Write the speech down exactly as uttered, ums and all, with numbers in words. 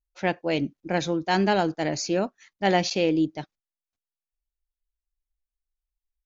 freqüent, resultant de l'alteració de la scheelita.